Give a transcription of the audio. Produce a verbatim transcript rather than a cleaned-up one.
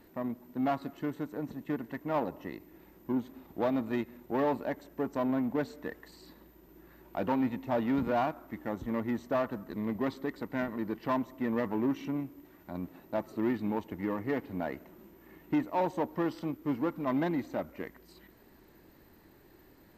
from the Massachusetts Institute of Technology, who's one of the world's experts on linguistics. I don't need to tell you that because, you know, he started in linguistics, apparently the Chomskyan revolution, and that's the reason most of you are here tonight. He's also a person who's written on many subjects.